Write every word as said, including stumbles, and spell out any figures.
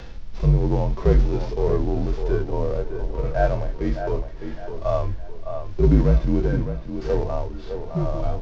something will go on Craigslist or we'll list it or I put an ad on my Facebook. Um, it'll be rented within several hours. Um,